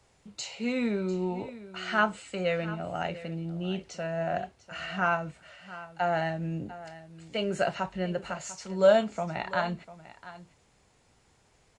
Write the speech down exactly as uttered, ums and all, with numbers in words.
to have fear in your life, and you need to have um, things that have happened in the past to learn from it. And